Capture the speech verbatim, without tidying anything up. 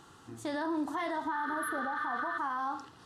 写得很快的话，他写得好不好？